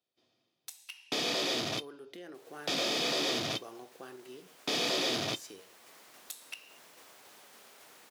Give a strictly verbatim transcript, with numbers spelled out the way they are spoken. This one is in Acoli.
Kun lutino kwan bongo kwangi namba acel.